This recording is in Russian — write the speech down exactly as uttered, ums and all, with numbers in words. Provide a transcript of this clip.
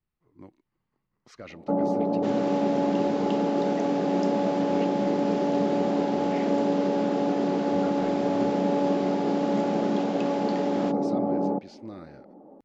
ну, скажем так, ассортимент. Самая записная